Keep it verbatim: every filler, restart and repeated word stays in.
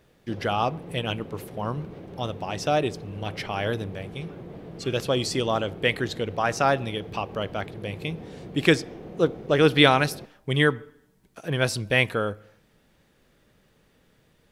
your job and underperform on the buy side is much higher than banking. So that's why you see a lot of bankers go to buy side and they get popped right back into banking. Because look, like, let's be honest, when you're an investment banker,